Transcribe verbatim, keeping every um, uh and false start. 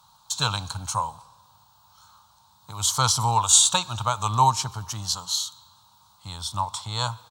still in control. It was first of all a statement about the lordship of Jesus. He is not here.